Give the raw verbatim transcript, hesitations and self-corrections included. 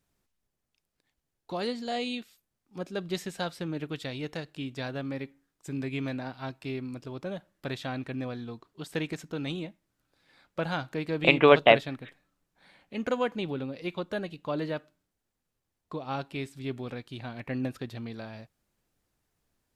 College life मतलब जिस हिसाब से मेरे को चाहिए था कि ज़्यादा मेरे ज़िंदगी में ना आके मतलब होता है ना परेशान करने वाले लोग, उस तरीके से तो नहीं है। पर हाँ कभी कभी इंट्रोवर्ट बहुत टाइप। परेशान करते हैं। इंट्रोवर्ट नहीं बोलूँगा, एक होता है ना कि कॉलेज आपको आके इस- ये बोल रहा है कि हाँ अटेंडेंस का झमेला है।